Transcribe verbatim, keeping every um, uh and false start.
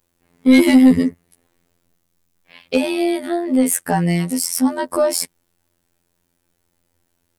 えー、なんですかね。私そんな詳し